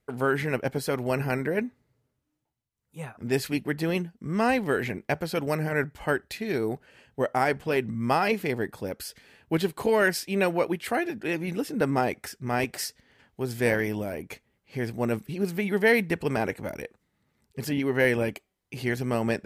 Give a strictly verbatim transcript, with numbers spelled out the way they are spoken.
version of episode one hundred. Yeah. This week we're doing my version, episode one hundred part two, where I played my favorite clips, which of course, you know what, we tried to, if you listen to Mike's, Mike's was very like, here's one of, he was, you were very diplomatic about it. And so you were very like, here's a moment